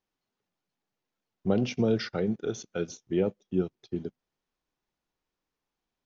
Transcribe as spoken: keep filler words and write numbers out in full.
Manchmal scheint es, als wärt ihr teleportiert.